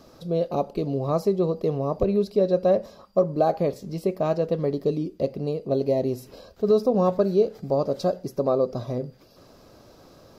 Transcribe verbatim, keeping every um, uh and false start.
में आपके मुहासे जो होते हैं वहाँ पर यूज़ किया जाता है, और ब्लैक हेड्स जिसे कहा जाता है मेडिकली एक्ने वल्गैरिस, तो दोस्तों वहाँ पर ये बहुत अच्छा इस्तेमाल होता है।